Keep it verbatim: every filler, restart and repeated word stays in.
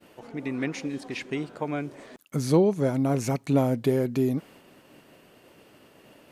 Auch mit den Menschen ins Gespräch kommen. So Werner Sattler, der den